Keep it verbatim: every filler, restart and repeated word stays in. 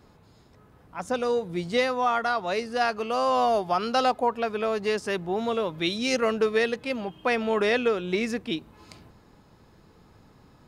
అసలు విజయవాడ వైజాగ్లో వందల కోట్ల విలువ చేసే భూములు వెయ్యి రెండు వేలకి ముప్పై మూడు ఏళ్ళు లీజుకి